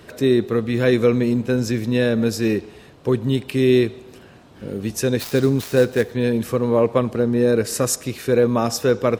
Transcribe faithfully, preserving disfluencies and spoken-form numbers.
Ty probíhají velmi intenzivně mezi podniky, více než sedm set, jak mě informoval pan premiér, saských firem má své partnery.